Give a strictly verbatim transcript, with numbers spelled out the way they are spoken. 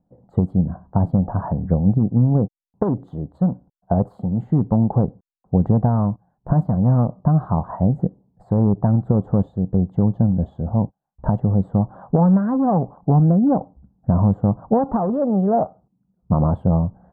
最近呢、啊，发现他很容易因为被指正而情绪崩溃。我知道他想要当好孩子，所以当做错事被纠正的时候，他就会说我哪有，我没有，然后说我讨厌你了。妈妈说